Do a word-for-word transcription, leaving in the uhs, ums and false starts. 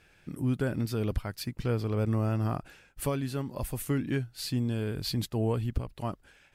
uddannelse eller praktikplads, eller hvad det nu er, han har, for ligesom at forfølge sin, øh, sin store hiphop-drøm.